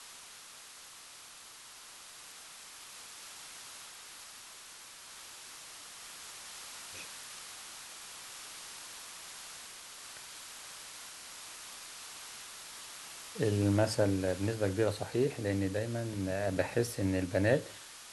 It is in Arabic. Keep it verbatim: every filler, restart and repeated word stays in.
المثل بنسبة كبيرة صحيح، لأن دايما بحس إن البنات